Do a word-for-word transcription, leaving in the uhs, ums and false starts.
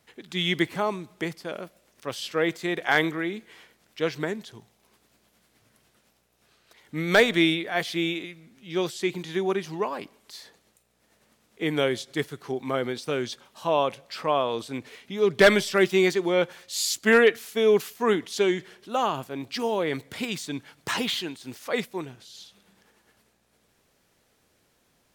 Do you become bitter, frustrated, angry, judgmental? Maybe, actually, you're seeking to do what is right in those difficult moments, those hard trials, and you're demonstrating, as it were, spirit-filled fruit, so love and joy and peace and patience and faithfulness.